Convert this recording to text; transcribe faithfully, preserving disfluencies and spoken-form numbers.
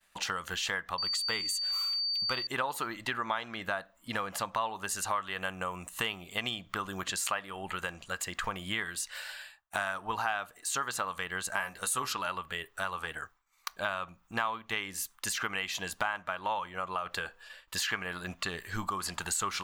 culture of a shared public space. But it also it did remind me that, you know, in São Paulo, this is hardly an unknown thing. Any building which is slightly older than, let's say, twenty years uh, will have service elevators and a social eleva- elevator. Um, nowadays, discrimination is banned by law. You're not allowed to discriminate into who goes into the social